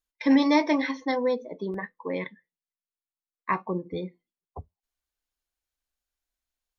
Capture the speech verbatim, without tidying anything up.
Cymuned yng Nghasnewydd ydy Magwyr a Gwndy.